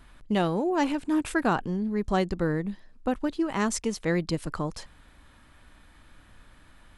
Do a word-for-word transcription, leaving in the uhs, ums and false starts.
"No, I have not forgotten," replied the bird, "but what you ask is very difficult."